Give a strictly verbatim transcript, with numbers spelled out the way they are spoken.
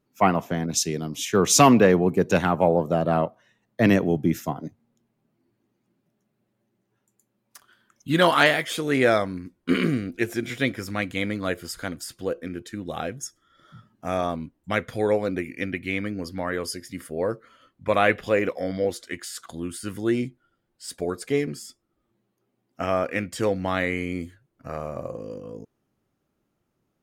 Final Fantasy. And I'm sure someday we'll get to have all of that out and it will be fun. You know, I actually, um, it's interesting because my gaming life is kind of split into two lives. Um, my portal into, into gaming was Mario sixty-four, but I played almost exclusively sports games uh, until my uh,